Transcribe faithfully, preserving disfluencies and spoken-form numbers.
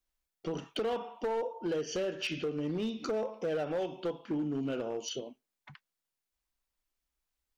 Purtroppo l'esercito nemico era molto più numeroso.